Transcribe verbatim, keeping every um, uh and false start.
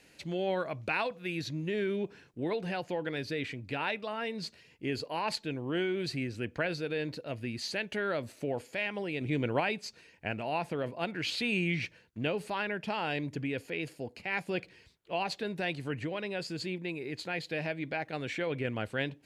More about these new World Health Organization guidelines is Austin Ruse. He is the president of the Center of for Family and Human Rights and author of Under Siege, No Finer Time to Be a Faithful Catholic. Austin, thank you for joining us this evening. It's nice to have you back on the show again, my friend.